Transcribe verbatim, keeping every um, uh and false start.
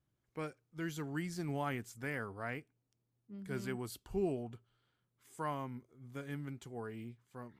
But there's a reason why it's there, right? Because mm-hmm. it was pulled from the inventory from